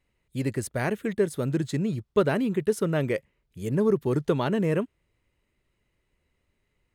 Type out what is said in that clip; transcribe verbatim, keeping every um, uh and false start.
இதுக்கு spare filters வந்துருச்சுன்னு இப்ப தான் என்கிட்ட சொன்னாங்க. என்ன ஒரு பொருத்தமான நேரம்!